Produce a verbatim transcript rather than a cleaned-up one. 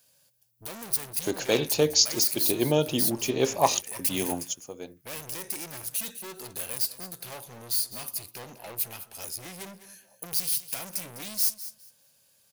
Für Quelltext ist bitte immer die U T F acht Kodierung zu verwenden. Während Letty inhaftiert wird und der Rest untertauchen muss, macht sich Dom auf nach Brasilien, um sich Dante Reese